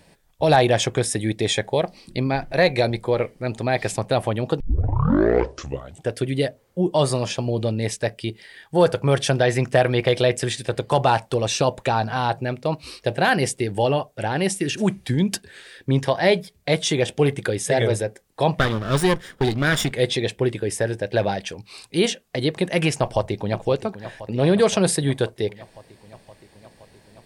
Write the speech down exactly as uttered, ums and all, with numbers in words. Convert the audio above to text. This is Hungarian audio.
aláírások összegyűjtésekor, én már reggel, mikor, nem tudom, elkezdtem a telefonnyomkat, tehát, hogy ugye azonosan módon néztek ki. Voltak merchandising termékeik leegyszerűsített, tehát a kabáttól a sapkán át, nem tudom. Tehát ránéztél vala, ránéztél, és úgy tűnt, mintha egy egységes politikai szervezet igen. kampányon azért, hogy egy másik egységes politikai szervezetet leváltson. És egyébként egész nap hatékonyak voltak, hatékonyak, nagyon gyorsan összegyűjtötték.